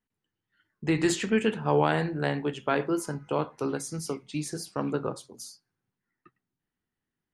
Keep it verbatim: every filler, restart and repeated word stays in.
They distributed Hawaiian-language Bibles and taught the lessons of Jesus from the Gospels.